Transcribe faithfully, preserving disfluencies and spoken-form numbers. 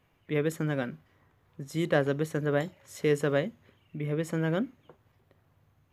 बेहा बेसेबां जागोन जि दाजाब बेसेबां जाबाय से जाबाय बेहा बेसेबां जागोन